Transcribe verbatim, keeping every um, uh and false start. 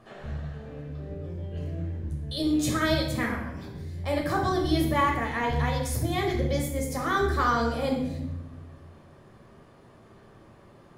in Chinatown. And a couple of years back, I, I, I expanded the business to Hong Kong, and